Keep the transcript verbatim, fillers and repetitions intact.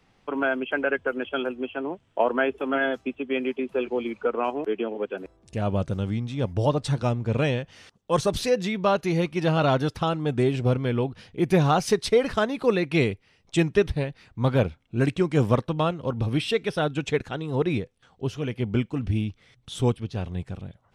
और मैं mission director national health mission हूँ और मैं इस समय पीसीपी एनडीटी सेल को लीड कर रहा हूँ बेटियों को बचाने। क्या बात है नवीन जी, आप बहुत अच्छा काम कर रहे हैं। और सबसे अजीब बात यह है कि जहां राजस्थान में देश भर में लोग इतिहास से छेड़खानी को लेके चिंतित हैं, मगर लड़कियों के वर्तमान और भविष्य के साथ जो छेड़खानी हो रही है उसको लेके बिल्कुल भी सोच विचार नहीं कर रहे हैं।